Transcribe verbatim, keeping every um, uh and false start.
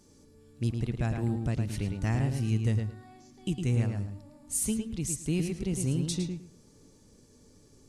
Me preparou para enfrentar a vida e dela sempre esteve presente